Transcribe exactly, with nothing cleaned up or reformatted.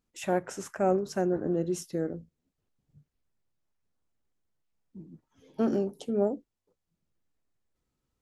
Şarkısız kaldım, senden öneri istiyorum. Mm-mm, kim o?